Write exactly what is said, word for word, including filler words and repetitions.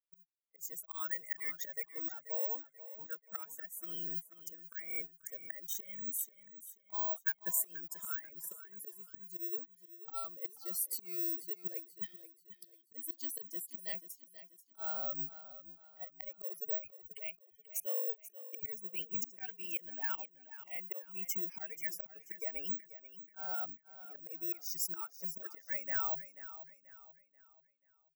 It's just on an energetic level. You're processing different dimensions all at the same time. So things that you can do um, is just to, like, this is just a disconnect, um, and it goes away, okay? So here's the thing. You just got to be in the now, and don't be too hard on yourself for forgetting. Um, you know, maybe it's just not important right now.